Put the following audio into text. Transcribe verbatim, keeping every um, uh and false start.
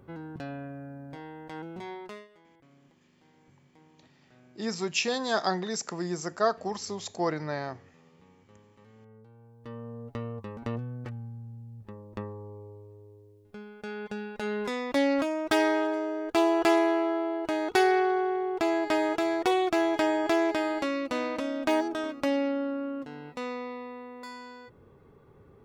Изучение английского языка. Курсы ускоренные.